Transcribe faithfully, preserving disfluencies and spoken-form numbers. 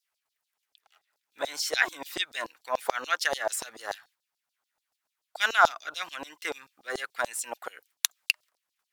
Manhyia ahemfi bɛn kɔmfo anɔkye ayaresa bia. Kwan a ɔda hɔn ntam bɛyɛ kwansin kor.